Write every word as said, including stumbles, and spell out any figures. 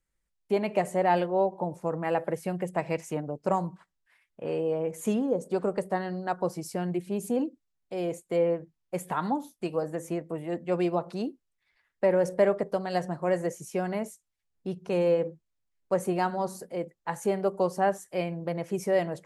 tiene que hacer algo conforme a la presión que está ejerciendo Trump. Eh, sí, es, yo creo que están en una posición difícil. Este, estamos, digo, es decir, pues yo, yo vivo aquí, pero espero que tomen las mejores decisiones y que pues sigamos eh, haciendo cosas en beneficio de nuestro